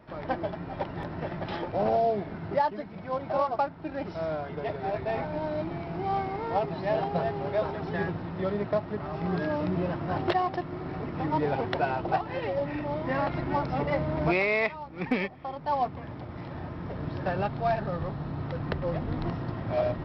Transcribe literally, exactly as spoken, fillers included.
Oh, ya tuh Jori kalau partir deh. Jori di kafe. Weh. Para tahu. Stella kuah, bro.